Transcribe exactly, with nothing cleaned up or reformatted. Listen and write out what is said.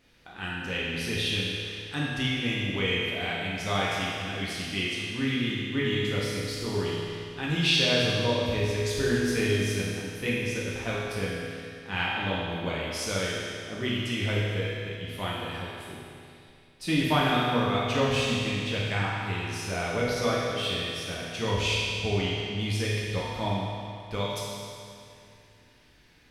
and a musician, and dealing with uh, anxiety and O C D. It's a really, really interesting story. And he shares a lot of his experiences and, and things that have helped him uh, along the way. So I really do hope that, that you find it helpful. To find out more about Josh, you can check out his uh, website, which is uh, josh boyd music dot com.